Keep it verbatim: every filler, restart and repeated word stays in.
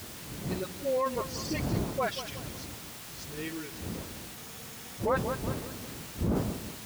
in the form of six questions. Stay rooted. What?